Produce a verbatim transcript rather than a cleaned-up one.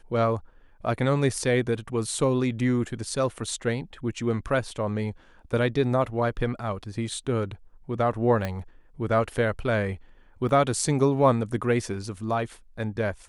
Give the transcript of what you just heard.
Well, I can only say that it was solely due to the self-restraint which you impressed on me that I did not wipe him out as he stood, without warning, without fair play, without a single one of the graces of life and death.